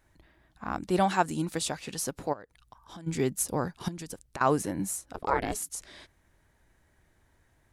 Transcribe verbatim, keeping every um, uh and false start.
um, they don't have the infrastructure to support hundreds or hundreds of thousands of artists.